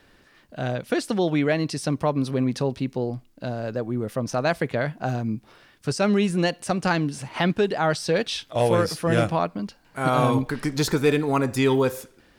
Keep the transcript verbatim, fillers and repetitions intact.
Uh, first of all, we ran into some problems when we told people uh, that we were from South Africa. Um, for some reason, that sometimes hampered our search Always, for, for an yeah. apartment. Oh, um, c- just because they didn't want to deal with